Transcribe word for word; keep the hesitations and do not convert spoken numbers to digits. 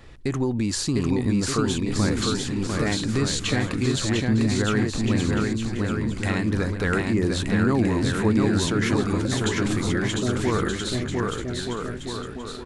It will be seen will in be the first place that this check is written very plainly, and that there is no room for the insertion of extra figures or words.